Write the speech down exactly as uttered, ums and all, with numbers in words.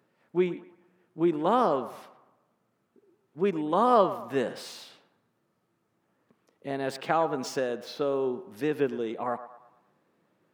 We, we love, we love this. And as Calvin said so vividly, our